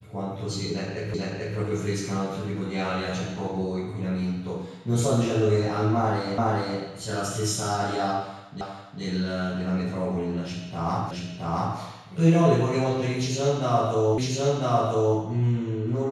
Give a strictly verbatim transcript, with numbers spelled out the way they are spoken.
Quanto sì, è è è è proprio fresca, un altro tipo di aria, c'è poco inquinamento. Non sto dicendo che al mare mare sia la stessa aria del della metropoli, della città città, però le poche volte che ci sono andato ci sono andato, mhmm, non